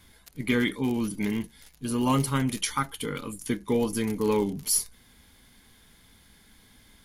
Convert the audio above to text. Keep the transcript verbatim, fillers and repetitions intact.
Gary Oldman is a longtime detractor of the Golden Globes.